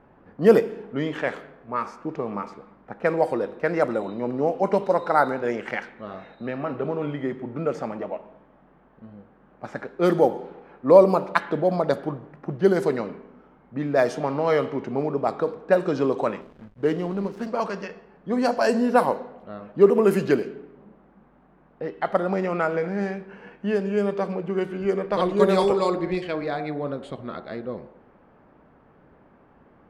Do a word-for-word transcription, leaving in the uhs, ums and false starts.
ñële lu ñuy xeex masse tout un masse la te kenn waxu leen kenn yablewul ñoom ñoo autoproclamé dañuy xeex mais man dama doon liggéey pour dundal sama njaboot parce que heure boobu loolu ma acte boobu ma def pour pour jëlee fa ñooñu billaay su ma nooyoon tuuti Mamadou Ba tel que je le connais day ñëw ne ma sëñ Babacar Dieng yow yaa bàyyi ñuy taxaw yow dama la fi jëlee et après damay ñëw naan leen yéen yéen a tax ma jógee fii yéen a taxal kon yow loolu bi muy xew yaa ngi woon ak soxna ak ay doom